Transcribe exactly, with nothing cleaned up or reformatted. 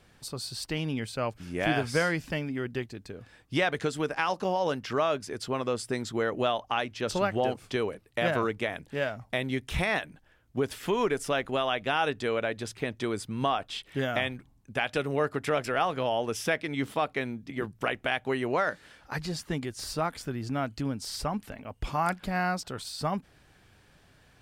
So sustaining yourself yes. through the very thing that you're addicted to. Yeah, because with alcohol and drugs, it's one of those things where, well, I just Selective. won't do it ever yeah. again. Yeah. And you can. With food, it's like, well, I got to do it. I just can't do as much. Yeah. And that doesn't work with drugs or alcohol. The second you fucking, you're right back where you were. I just think it sucks that he's not doing something, a podcast or something.